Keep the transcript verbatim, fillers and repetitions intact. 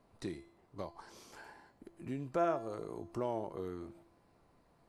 Bon, d'une part, euh, au plan euh,